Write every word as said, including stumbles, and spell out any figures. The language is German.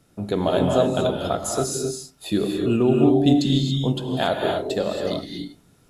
gemeinsam eine Praxis für Logopädie und Ergotherapie.